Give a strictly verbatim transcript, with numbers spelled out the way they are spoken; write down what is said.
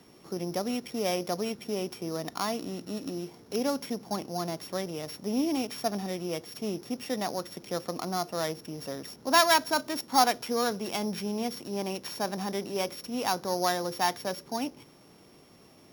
including W P A, W P A two, and I E E E eight oh two point one X radius, the Union H seven hundred E X T keeps your network secure from unauthorized users. Well, that wraps up this product tour of the EnGenius E N H seven hundred E X T Outdoor Wireless Access Point.